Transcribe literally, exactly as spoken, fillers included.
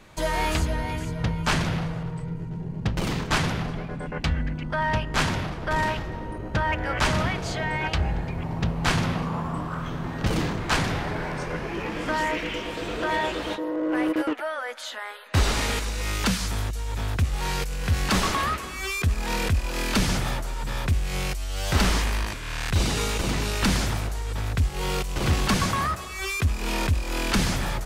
Like, like, like a bullet train. Like, like, like a bullet train.